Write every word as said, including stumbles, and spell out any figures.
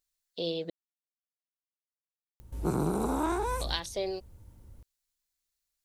eh, hacen